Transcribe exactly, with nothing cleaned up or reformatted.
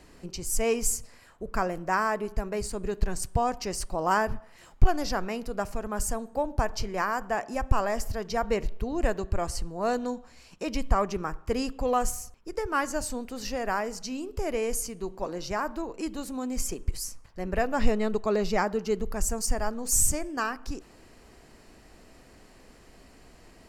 vinte e seis, o calendário e também sobre o transporte escolar, o planejamento da formação compartilhada e a palestra de abertura do próximo ano, edital de matrículas e demais assuntos gerais de interesse do colegiado e dos municípios. Lembrando, a reunião do colegiado de educação será no SENAC